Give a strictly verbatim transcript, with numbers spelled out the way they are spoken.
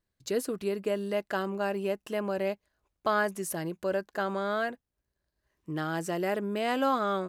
सुटये सुटयेर गेल्ले कामगार येतले मरे पांच दिसांनी परत कामार? नाजाल्यार मेलों हांव.